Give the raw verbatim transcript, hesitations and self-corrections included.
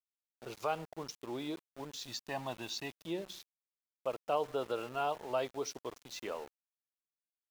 es van construir un sistema de séquies per tal de drenar l'aigua superficial.